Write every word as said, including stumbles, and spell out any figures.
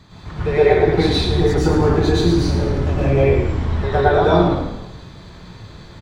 They have to pitch in similar conditions, and they, they got it done.